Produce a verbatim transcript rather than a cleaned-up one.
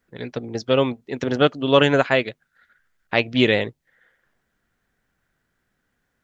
يعني انت بالنسبه لهم، انت بالنسبه لك الدولار هنا ده حاجه حاجه كبيره يعني.